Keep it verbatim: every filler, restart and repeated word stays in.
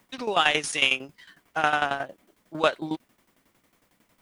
utilizing uh, what